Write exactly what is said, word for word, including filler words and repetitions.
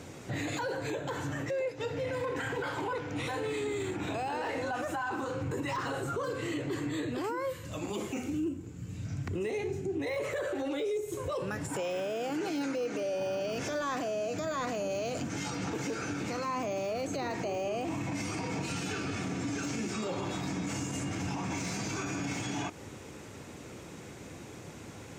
Ay, lang sabot. Hindi asun. Amon. Nen, nen, bumiso. Maxen, ayan bebe. Kalahe, kalahe. Kalahe, si ate.